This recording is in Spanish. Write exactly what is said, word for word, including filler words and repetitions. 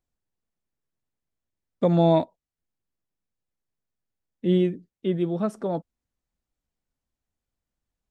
Como, y, y dibujas como,